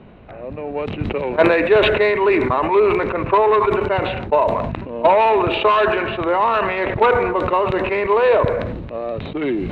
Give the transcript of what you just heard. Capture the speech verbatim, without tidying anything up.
I don't know what you're talking about. And they just can't leave them. I'm losing the control of the Defense Department. Uh, All the sergeants of the Army are quitting because they can't live. I see.